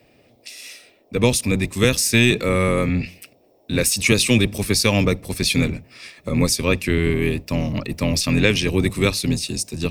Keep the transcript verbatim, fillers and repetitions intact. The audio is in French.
D'abord, ce qu'on a découvert, c'est euh, la situation des professeurs en bac professionnel. Euh, moi, c'est vrai que, étant, étant ancien élève, j'ai redécouvert ce métier. C'est-à-dire